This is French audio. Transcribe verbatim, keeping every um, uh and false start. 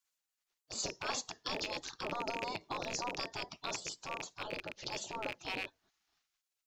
Ce poste a dû être abandonné en raison d'attaques insistantes par les populations locales.